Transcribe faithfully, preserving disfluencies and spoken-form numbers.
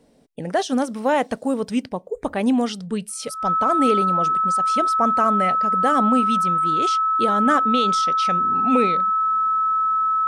Иногда же у нас бывает такой вот вид покупок, они, может быть, спонтанные или они, может быть, не совсем спонтанные, когда мы видим вещь, и она меньше, чем мы